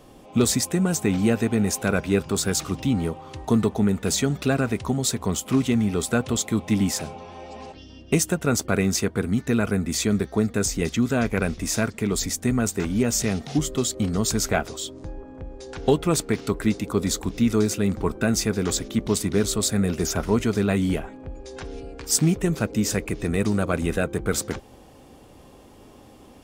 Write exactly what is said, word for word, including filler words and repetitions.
Los sistemas de I A deben estar abiertos a escrutinio, con documentación clara de cómo se construyen y los datos que utilizan. Esta transparencia permite la rendición de cuentas y ayuda a garantizar que los sistemas de I A sean justos y no sesgados. Otro aspecto crítico discutido es la importancia de los equipos diversos en el desarrollo de la I A. Smith enfatiza que tener una variedad de perspectivas